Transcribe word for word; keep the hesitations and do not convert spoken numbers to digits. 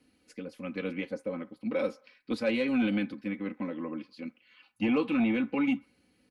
es que las fronteras viejas estaban acostumbradas. Entonces ahí hay un elemento que tiene que ver con la globalización. Y el otro a nivel político